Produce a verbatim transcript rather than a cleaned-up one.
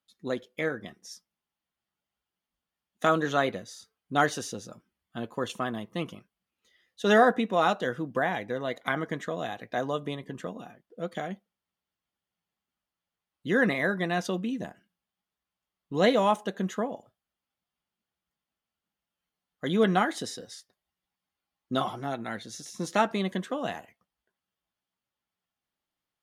like arrogance, foundersitis, narcissism, and of course, finite thinking. So there are people out there who brag. They're like, I'm a control addict. I love being a control addict. Okay. You're an arrogant S O B then. Lay off the control. Are you a narcissist? No, I'm not a narcissist. Then stop being a control addict.